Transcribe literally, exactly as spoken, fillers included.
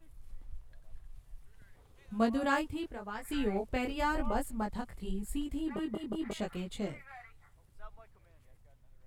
મદુરાઈથી પ્રવાસીઓ પેરિયાર બસ મથકથી સીધી બી શકે છે.